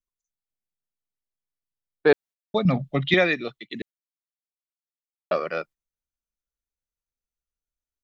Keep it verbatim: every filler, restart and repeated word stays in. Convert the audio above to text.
Pero bueno, cualquiera de los que quieras, la verdad.